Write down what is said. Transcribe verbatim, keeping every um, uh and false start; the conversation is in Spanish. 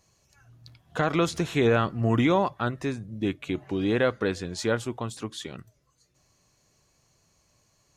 Carlos Tejeda murió antes de que pudiera presenciar su construcción.